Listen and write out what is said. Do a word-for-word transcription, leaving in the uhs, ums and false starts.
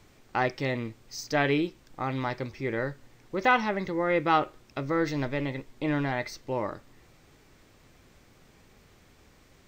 I can study on my computer without having to worry about a version of Internet Explorer.